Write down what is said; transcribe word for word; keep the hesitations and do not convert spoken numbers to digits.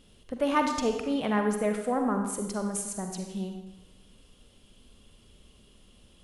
But they had to take me, and I was there four months until Missus Spencer came.